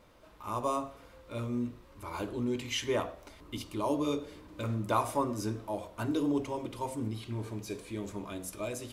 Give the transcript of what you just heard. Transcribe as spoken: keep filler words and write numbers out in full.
aber ähm, war halt unnötig schwer. Ich glaube, ähm, davon sind auch andere Motoren betroffen, nicht nur vom Z vier und vom eins dreißig.